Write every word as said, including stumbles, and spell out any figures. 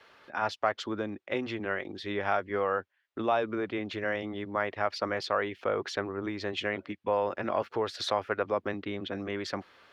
aspects within engineering. So you have your reliability engineering, you might have some S R E folks, some release engineering people, and of course the software development teams and maybe some